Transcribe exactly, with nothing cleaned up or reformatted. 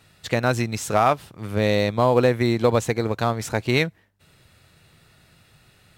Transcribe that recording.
אשכנזי נשרף, ומאור לוי לא בסגל בכמה משחקים,